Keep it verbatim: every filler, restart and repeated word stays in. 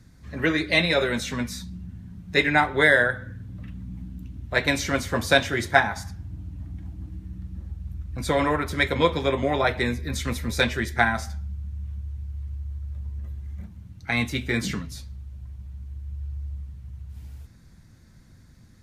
and really any other instruments, they do not wear like instruments from centuries past. And so in order to make them look a little more like the instruments from centuries past, I antique the instruments.